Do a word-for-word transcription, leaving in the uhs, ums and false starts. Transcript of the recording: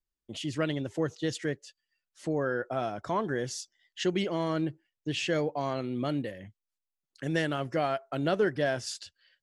she's running in the fourth district for uh, Congress. She'll be on the show on Monday. And then I've got another guest